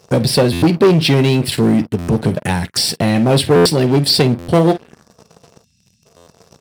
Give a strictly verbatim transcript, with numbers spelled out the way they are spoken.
episodes, we've been journeying through the book of Acts, and most recently we've seen Paul